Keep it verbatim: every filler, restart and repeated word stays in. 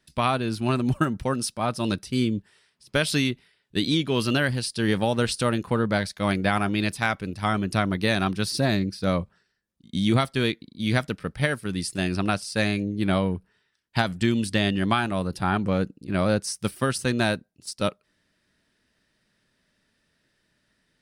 spot is one of the more important spots on the team, especially the Eagles and their history of all their starting quarterbacks going down. I mean, it's happened time and time again. I'm just saying. So you have to you have to prepare for these things. I'm not saying, you know, have doomsday in your mind all the time, but, you know, that's the first thing that stuck.